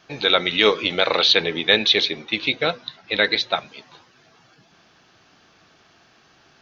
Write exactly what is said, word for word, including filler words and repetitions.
de la millor i més recent evidència científica en aquest àmbit.